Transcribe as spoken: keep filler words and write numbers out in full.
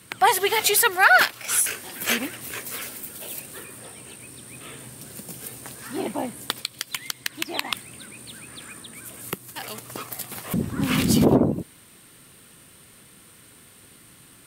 Buzz, we got you some rocks. Mm-hmm. Yeah, Buzz. Get your rock. Uh-oh.